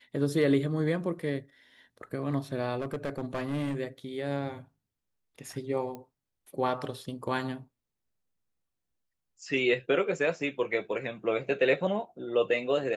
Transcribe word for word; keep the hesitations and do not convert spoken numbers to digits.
Eso sí, elige muy bien porque, porque bueno, será lo que te acompañe de aquí a, qué sé yo, cuatro o cinco años. Sí, espero que sea así, porque por ejemplo, este teléfono lo tengo desde